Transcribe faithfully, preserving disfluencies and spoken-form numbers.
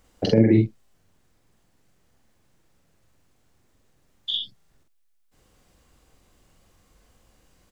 هتعمل ايه؟